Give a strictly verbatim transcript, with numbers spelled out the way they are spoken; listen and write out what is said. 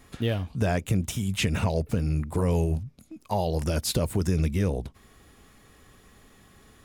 yeah. that can teach and help and grow all of that stuff within the guild.